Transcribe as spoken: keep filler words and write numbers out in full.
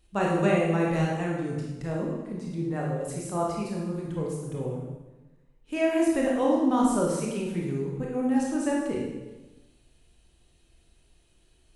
By the way, my bel erudito, continued Nello as he saw Tito moving towards the door. Here has been old Maso seeking for you, but your nest was empty.